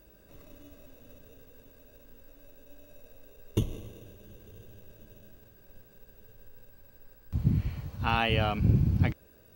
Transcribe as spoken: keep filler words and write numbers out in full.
I um I